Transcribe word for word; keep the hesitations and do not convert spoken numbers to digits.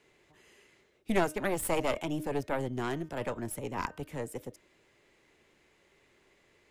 You know, I was getting ready to say that any photo is better than none, but I don't want to say that, because if it's